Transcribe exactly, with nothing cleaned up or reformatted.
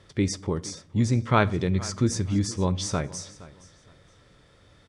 Spaceports, using private and exclusive use launch sites.